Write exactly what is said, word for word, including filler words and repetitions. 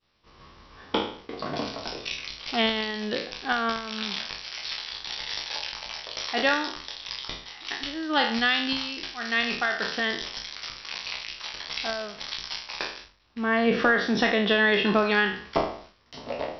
And um, I don't, this is like ninety or ninety-five percent of my first and second generation Pokemon.